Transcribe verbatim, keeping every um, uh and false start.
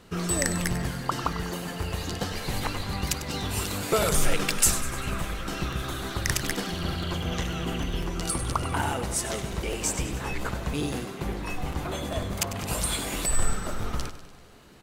Perfect. Oh, so tasty like me.